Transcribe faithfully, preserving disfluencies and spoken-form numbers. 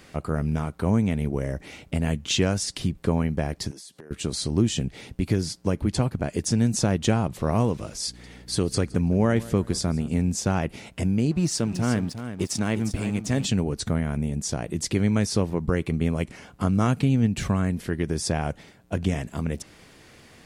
or I'm not going anywhere. And I just keep going back to the spiritual solution because, like we talk about, it's an inside job for all of us. So it's like the more I focus on the inside, and maybe sometimes it's not even paying attention to what's going on, on the inside. It's giving myself a break and being like, I'm not going to even try and figure this out. Again, I'm going to